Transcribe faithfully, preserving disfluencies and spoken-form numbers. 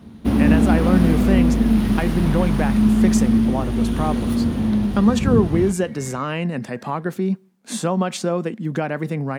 And as I learn new things, I've been going back and fixing a lot of those problems. Unless you're a whiz at design and typography, so much so that you got everything right